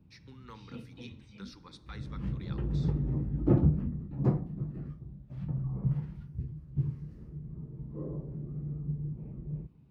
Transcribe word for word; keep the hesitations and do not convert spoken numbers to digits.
Un nombre finit de subespais vectorials.